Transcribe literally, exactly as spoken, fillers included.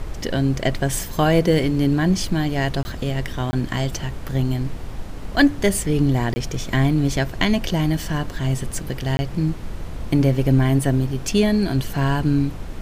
und etwas Freude in den manchmal ja doch eher grauen Alltag bringen. Und deswegen lade ich dich ein, mich auf eine kleine Farbreise zu begleiten, in der wir gemeinsam meditieren und Farben